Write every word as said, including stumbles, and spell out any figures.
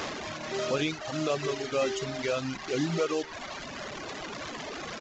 어린 감람나무가 존귀한 열매로